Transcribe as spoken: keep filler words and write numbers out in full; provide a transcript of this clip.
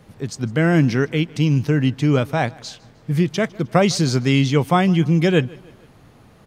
It's the Behringer eighteen thirty-two F X. If you check the prices of these, you'll find you can get a